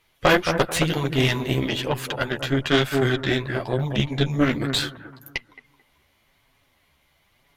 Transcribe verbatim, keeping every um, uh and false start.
Beim Spazierengehen nehme ich oft eine Tüte für den herumliegenden Müll mit.